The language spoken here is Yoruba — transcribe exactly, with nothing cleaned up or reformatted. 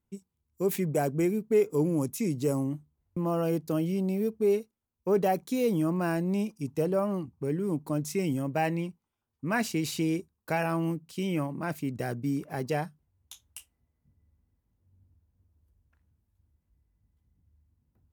ó fi gbàgbé wípé òun ò tíì jẹun. Ìmọ̀ràn ìtàn yìí ni wípé ó dáa kí èèyàn máa ní ìtẹ́lọ́rùn pẹ̀lú nǹkan tí èèyàn bá ní. Má ṣe ṣe karahun kíyàn má fi dàbí ajá.